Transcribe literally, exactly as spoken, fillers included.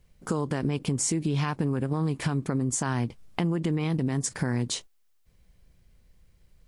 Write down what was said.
Gold that made kintsugi happen would have only come from inside, and would demand immense courage.